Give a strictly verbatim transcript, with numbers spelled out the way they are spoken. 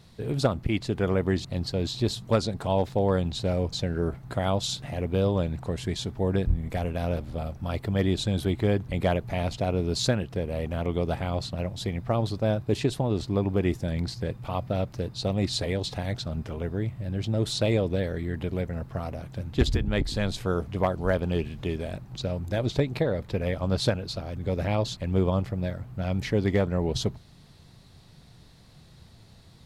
It was on pizza deliveries, and so it just wasn't called for, and so Senator Kraus had a bill, and of course we support it and got it out of uh, my committee as soon as we could and got it passed out of the Senate today. Now it'll go to the House, and I don't see any problems with that. But it's just one of those little bitty things that pop up that suddenly sales tax on delivery, and there's no sale there. You're delivering a product, and it just didn't make sense for Department of Revenue to do that. So that was taken care of today on the Senate side, and go to the House and move on from there. And I'm sure the governor will support.